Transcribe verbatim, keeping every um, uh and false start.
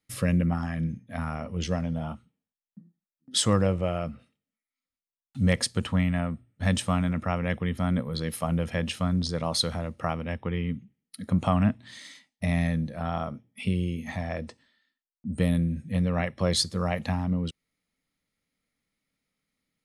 a friend of mine uh, was running a sort of a mix between a hedge fund and a private equity fund. It was a fund of hedge funds that also had a private equity component. And uh, he had been in the right place at the right time. It was